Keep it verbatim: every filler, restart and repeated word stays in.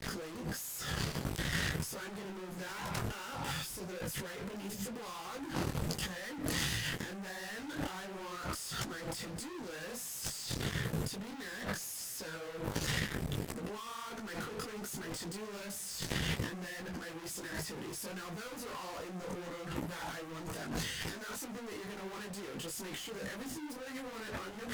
links. So I'm going to move that up so that it's right beneath the blog, okay? And then I want my to-do list to be next. So the blog, my quick links, my to-do list, and then my recent activities. So now those are all in the order that I want them. And that's something that you're going to want to do. Just make sure that everything's where you want it on your